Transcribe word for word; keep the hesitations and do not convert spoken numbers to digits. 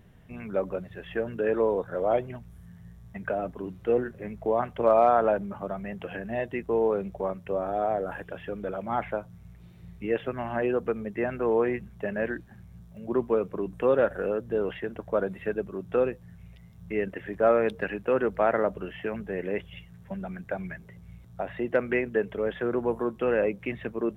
en la organización de los rebaños en cada productor en cuanto al mejoramiento genético, en cuanto a la gestación de la masa, y eso nos ha ido permitiendo hoy tener un grupo de productores, alrededor de doscientos cuarenta y siete productores identificados en el territorio para la producción de leche fundamentalmente. Así también dentro de ese grupo de productores hay quince productores